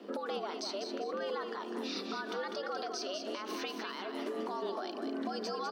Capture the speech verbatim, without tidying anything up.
পড়ে গেছে পুরো এলাকায়। ঘটনাটি ঘটেছে আফ্রিকার কঙ্গোয়। ওই যুবক